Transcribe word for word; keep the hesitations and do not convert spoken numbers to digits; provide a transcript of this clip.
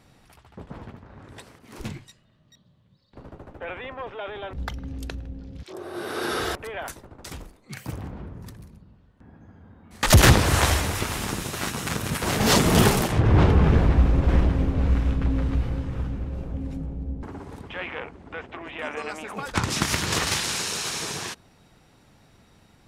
Perdimos la delantera. Jaeger, destruye al enemigo.